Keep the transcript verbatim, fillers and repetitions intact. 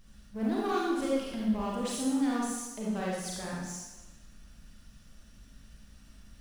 Run along, Dick, and bother someone else, advised Scraps.